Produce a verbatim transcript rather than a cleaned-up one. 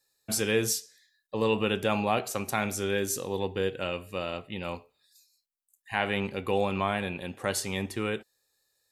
it is a little bit of dumb luck. Sometimes it is a little bit of, uh, you know, having a goal in mind and, and pressing into it.